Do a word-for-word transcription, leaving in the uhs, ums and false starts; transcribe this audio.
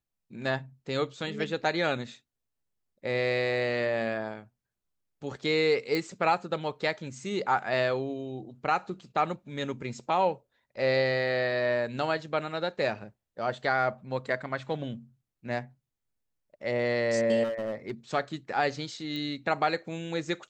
né? Tem opções vegetarianas. É... Porque esse prato da moqueca em si, a- é, o, o prato que tá no menu principal é, não é de banana da terra. Eu acho que é a moqueca mais comum, né? Sim. É, e- só que a gente trabalha com um executivo.